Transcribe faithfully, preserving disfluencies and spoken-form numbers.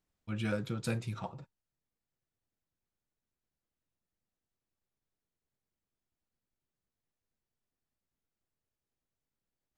我觉得就真挺好的。